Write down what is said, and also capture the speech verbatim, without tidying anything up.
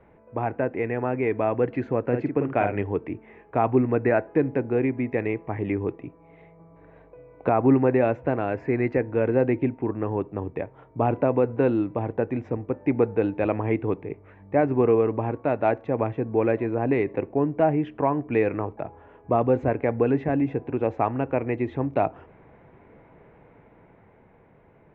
भारतात येण्यामागे बाबरची स्वतःची पण कारणे होती. काबूलमध्ये अत्यंत गरिबी त्याने पाहिली होती. काबूलमध्ये असताना सेनेच्या गरजा देखील पूर्ण होत नव्हत्या. भारताबद्दल, भारतातील संपत्तीबद्दल त्याला माहीत होते. त्याचबरोबर भारतात आजच्या भाषेत बोलायचे झाले तर कोणताही स्ट्रॉंग प्लेयर नव्हता. बाबरसारख्या बलशाली शत्रूचा सामना करण्याची क्षमता